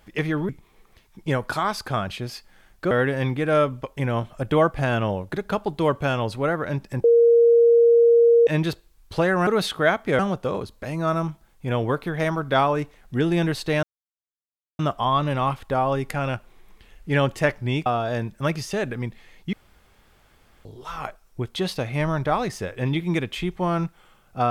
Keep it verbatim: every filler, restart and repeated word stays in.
if you're, you know, cost conscious, go and get a, you know, a door panel, get a couple door panels, whatever, and and and just play around. Go to a scrapyard with those, bang on them, you know, work your hammer dolly, really understand the on and off dolly kind of, you know, technique. Uh, and, and like you said, I mean, you a lot with just a hammer and dolly set, and you can get a cheap one